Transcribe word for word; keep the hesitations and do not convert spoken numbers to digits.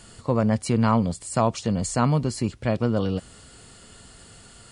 Njihova nacionalnost saopšteno je samo da su ih pregledali